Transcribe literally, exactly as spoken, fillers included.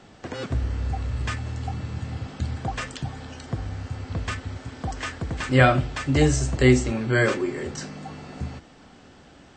Yeah, this is tasting very weird.